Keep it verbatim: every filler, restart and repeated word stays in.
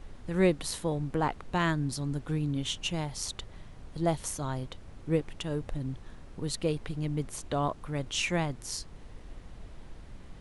The ribs form black bands on the greenish chest. The left side, ripped open, was gaping amidst dark red shreds.